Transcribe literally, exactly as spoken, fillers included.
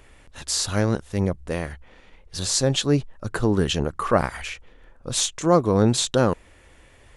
That silent thing up there is essentially a collision, a crash, a struggle in stone.